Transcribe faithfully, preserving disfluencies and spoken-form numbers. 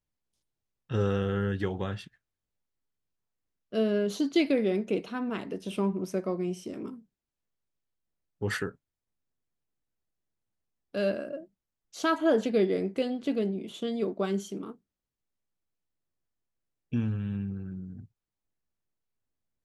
呃，有关系。呃，是这个人给他买的这双红色高跟鞋吗？不是。呃，杀他的这个人跟这个女生有关系吗？嗯，